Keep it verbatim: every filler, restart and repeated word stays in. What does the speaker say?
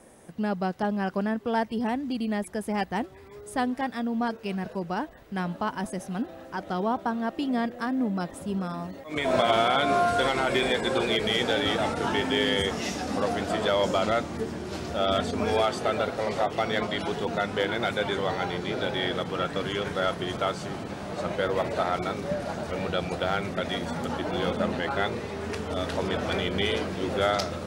Akna bakal ngalkonan pelatihan di Dinas Kesehatan sangkan anu make narkoba nampa asesmen atau pangapingan anu maksimal. Komitmen dengan hadirnya gedung ini dari A P B D Provinsi Jawa Barat, uh, semua standar kelengkapan yang dibutuhkan B N N ada di ruangan ini, dari laboratorium rehabilitasi sampai ruang tahanan. Mudah-mudahan tadi seperti beliau sampaikan, uh, komitmen ini juga